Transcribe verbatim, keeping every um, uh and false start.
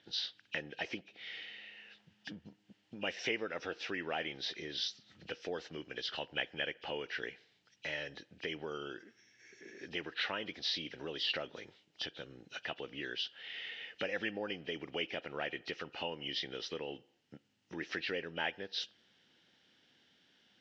And I think my favorite of her three writings is the fourth movement. It's called Magnetic Poetry. And they were they were trying to conceive and really struggling. It took them a couple of years. But every morning they would wake up and write a different poem using those little refrigerator magnets.